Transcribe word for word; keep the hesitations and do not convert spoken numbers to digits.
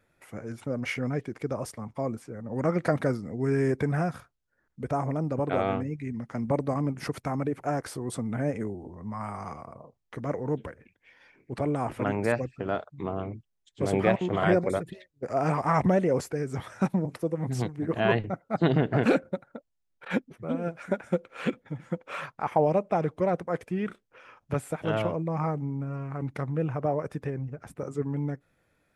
فإذا مش يونايتد كده اصلا خالص يعني. والراجل كان كذا. وتنهاخ بتاع هولندا برضه قبل ما اه. يجي، ما كان برضه عامل، شفت عمل ايه في اكس وصل نهائي ومع كبار اوروبا يعني، وطلع ما فريق سكواد. نجحش، لا ما ما فسبحان نجحش الله، هي معاكوا، بص لا. في اعمال يا استاذ مرتضى منصور بيقولوا. اي. ف... حوارات عن الكرة هتبقى كتير، بس احنا ان شاء اه. الله هن... هنكملها بقى وقت تاني. استأذن منك